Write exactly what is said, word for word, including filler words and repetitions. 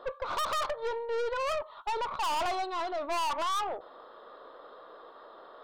ทุกคนยินดีด้วยเอ้ยเราขออะไรยังไงไหนบอกเล่า